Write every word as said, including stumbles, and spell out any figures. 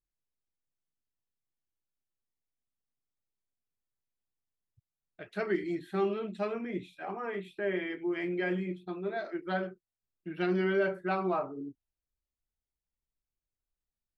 E, tabii insanlığın tanımı işte, ama işte bu engelli insanlara özel düzenlemeler falan vardı.